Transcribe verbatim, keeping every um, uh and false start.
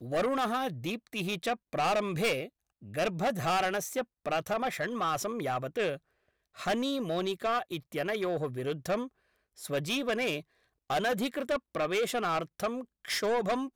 वरुणः दीप्तिः च प्रारम्भे गर्भधारणस्य प्रथमषण्मासं यावत् हनी मोनिका इत्यनयोः विरुद्धं स्वजीवने अनधिकृतप्रवेशनार्थं क्षोभं